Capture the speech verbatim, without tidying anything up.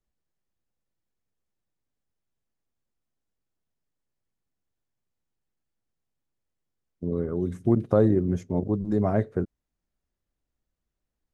و- والفول طيب مش موجود ليه معاك في